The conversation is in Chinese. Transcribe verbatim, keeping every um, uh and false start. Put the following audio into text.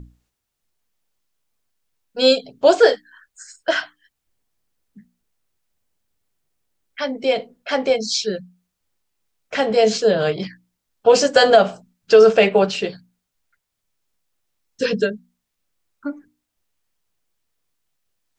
你不是看电看电视看电视而已，不是真的就是飞过去。对对，